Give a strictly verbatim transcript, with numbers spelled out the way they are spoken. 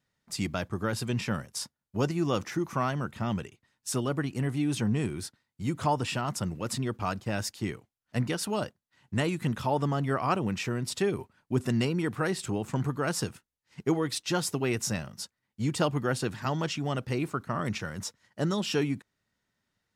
To you by Progressive Insurance. Whether you love true crime or comedy, celebrity interviews or news, you call the shots on what's in your podcast queue. And guess what? Now you can call them on your auto insurance too with the Name Your Price tool from Progressive. It works just the way it sounds. You tell Progressive how much you want to pay for car insurance, and they'll show you.